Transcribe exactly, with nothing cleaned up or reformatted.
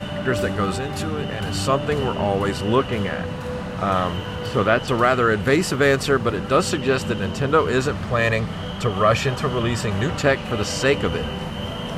factors that goes into it, and it's something we're always looking at. Um, so that's a rather evasive answer, but it does suggest that Nintendo isn't planning to rush into releasing new tech for the sake of it.